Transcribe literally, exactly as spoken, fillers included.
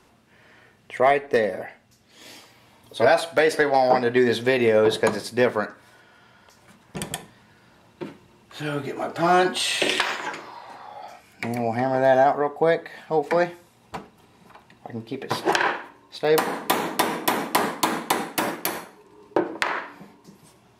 It's right there. So that's basically why I wanted to do this video, is because it's different. So get my punch. And we'll hammer that out real quick, hopefully. I can keep it stable.